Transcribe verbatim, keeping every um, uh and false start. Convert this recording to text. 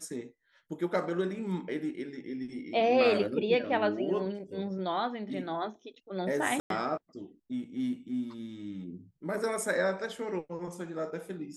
ser. Porque o cabelo, ele... ele, ele, ele é, ele cria aquelas, um, uns nós entre e, nós que, tipo, não sai. Exato. E, e, e... Mas ela, ela até chorou, ela saiu de lá até feliz.